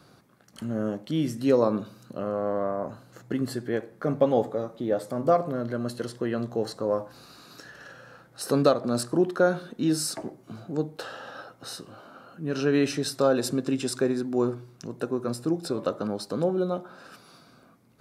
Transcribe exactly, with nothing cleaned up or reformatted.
Кий сделан, в принципе, компоновка кия стандартная для мастерской Янковского. Стандартная скрутка из вот нержавеющей стали с метрической резьбой. Вот такой конструкции, вот так оно установлено.